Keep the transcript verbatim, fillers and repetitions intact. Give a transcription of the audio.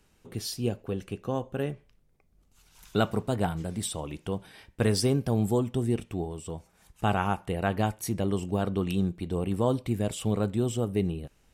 che sia quel che copre, la propaganda di solito presenta un volto virtuoso, parate, ragazzi dallo sguardo limpido, rivolti verso un radioso avvenire.